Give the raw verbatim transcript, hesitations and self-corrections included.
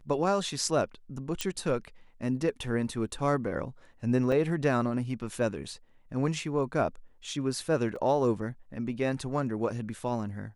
But while she slept, the butcher took and dipped her into a tar barrel, and then laid her down on a heap of feathers. And when she woke up, she was feathered all over, and began to wonder what had befallen her.